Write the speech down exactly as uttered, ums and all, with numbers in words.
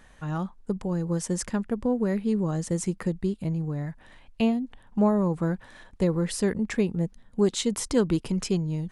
While the boy was as comfortable where he was as he could be anywhere, and, moreover, there were certain treatments which should still be continued.